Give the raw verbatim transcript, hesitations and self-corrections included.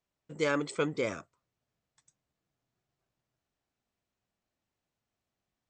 damage from damp.